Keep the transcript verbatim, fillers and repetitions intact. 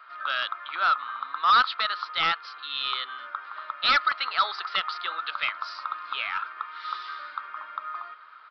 but you have much better stats in everything else except skill and defense. Yeah.